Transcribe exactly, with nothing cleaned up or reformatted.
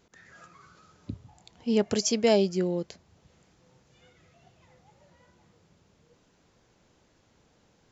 я про тебя идиот